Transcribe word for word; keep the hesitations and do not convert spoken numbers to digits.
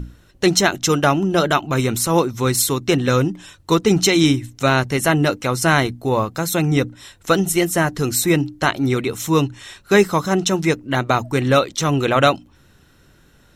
Tình trạng trốn đóng nợ đọng bảo hiểm xã hội với số tiền lớn, cố tình chây ỳ và thời gian nợ kéo dài của các doanh nghiệp vẫn diễn ra thường xuyên tại nhiều địa phương, gây khó khăn trong việc đảm bảo quyền lợi cho người lao động.